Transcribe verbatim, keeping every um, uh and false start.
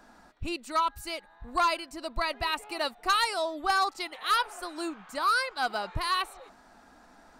He drops it right into the breadbasket of Kyle Welch, an absolute dime of a pass.